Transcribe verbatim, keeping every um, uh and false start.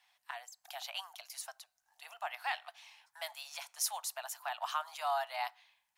är kanske enkelt just för att du, du är väl bara dig själv. Men det är jättesvårt att spela sig själv och han gör det